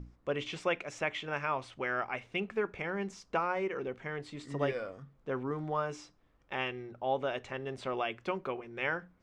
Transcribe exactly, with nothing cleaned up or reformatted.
but it's just like a section of the house where I think their parents died or their parents used to like yeah. their room was, and all the attendants are like, don't go in there.